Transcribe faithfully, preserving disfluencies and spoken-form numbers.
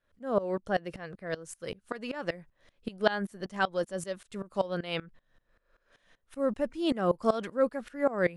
No, replied the Count carelessly. For the other. He glanced at the tablets as if to recall the name. For Peppino, called Roccafiori.